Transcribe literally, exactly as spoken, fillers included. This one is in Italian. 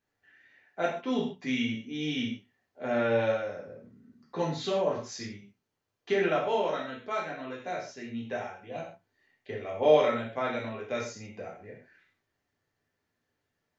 a tutti i eh, consorzi che lavorano e pagano le tasse in Italia, che lavorano e pagano le tasse in Italia,